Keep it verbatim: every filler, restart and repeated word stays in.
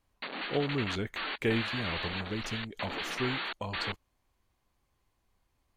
AllMusic gave the album a rating of three out of